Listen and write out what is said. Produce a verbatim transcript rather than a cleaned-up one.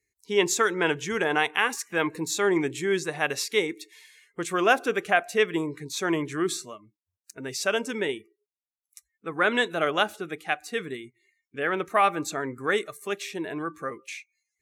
he and certain men of Judah, and I asked them concerning the Jews that had escaped, which were left of the captivity, and concerning Jerusalem. And they said unto me, the remnant that are left of the captivity there in the province are in great affliction and reproach.